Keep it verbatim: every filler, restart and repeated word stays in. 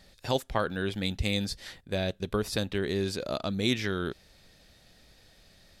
Health Partners maintains that the birth center is a major